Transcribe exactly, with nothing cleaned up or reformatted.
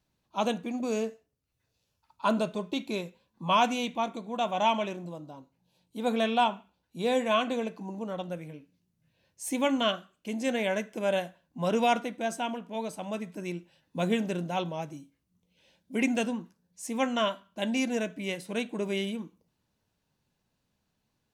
அதன் பின்பு அந்த தொட்டிக்கு மாதியை பார்க்க கூட வராமல் இருந்து வந்தான். இவைகளெல்லாம் ஏழு ஆண்டுகளுக்கு முன்பு நடந்தவைகள். சிவண்ணா கெஞ்சனை அழைத்து வர மறுவார்த்தை பேசாமல் போக சம்மதித்ததில் மகிழ்ந்திருந்தாள் மாதி. விடிந்ததும் சிவண்ணா தண்ணீர் நிரப்பிய சுரை குடுவையையும்